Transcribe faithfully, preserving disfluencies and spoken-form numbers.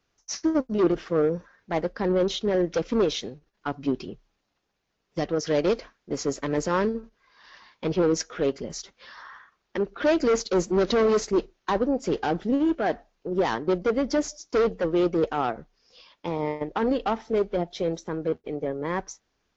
so beautiful by the conventional definition of beauty. That was Reddit, this is Amazon, and here is Craigslist. And Craigslist is notoriously, I wouldn't say ugly, but yeah, they, they just stayed the way they are. And only off late they have changed some bit in their maps.